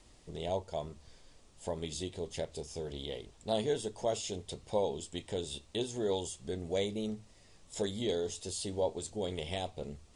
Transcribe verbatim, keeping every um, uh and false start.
and the outcome from Ezekiel chapter thirty-eight. Now here's a question to pose, because Israel's been waiting for years to see what was going to happen